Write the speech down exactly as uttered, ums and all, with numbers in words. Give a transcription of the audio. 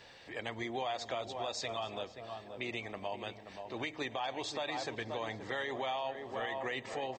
And we will ask God's blessing on the meeting in a moment. The weekly Bible studies have been going very well, very grateful